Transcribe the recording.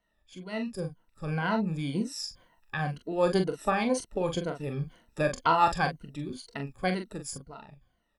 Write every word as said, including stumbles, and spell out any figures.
She went to Fernandez and ordered the finest portrait of him that art had produced and credit could supply.